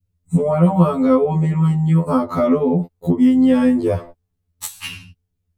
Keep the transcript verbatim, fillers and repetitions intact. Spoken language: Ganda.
Muwala wange awoomerwa nnyo akalo ku byennyanja.